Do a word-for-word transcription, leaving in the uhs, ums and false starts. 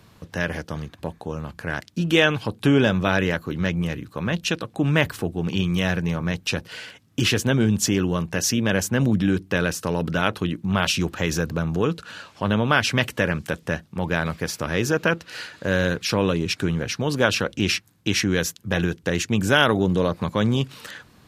a terhet, amit pakolnak rá. Igen, ha tőlem várják, hogy megnyerjük a meccset, akkor meg fogom én nyerni a meccset. És ezt nem öncélúan teszi, mert ezt nem úgy lőtte el ezt a labdát, hogy más jobb helyzetben volt, hanem a más megteremtette magának ezt a helyzetet, Sallai és Könyves mozgása, és, és ő ezt belőtte. És még záró gondolatnak annyi,